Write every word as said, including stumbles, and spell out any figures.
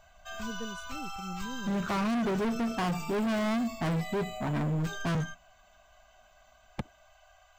میخواهم بلیط فصلی فصلی کنم لطفا.